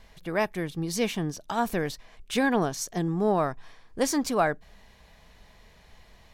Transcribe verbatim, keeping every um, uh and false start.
directors, musicians, authors, journalists, and more. Listen to our